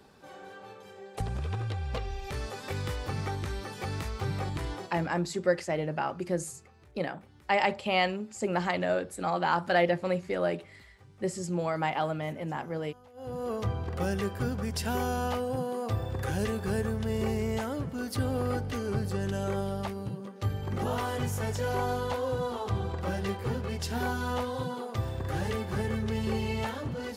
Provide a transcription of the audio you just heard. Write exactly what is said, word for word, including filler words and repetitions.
I'm, I'm super excited about because, you know, I, I can sing the high notes and all that, but I definitely feel like this is more my element in that really.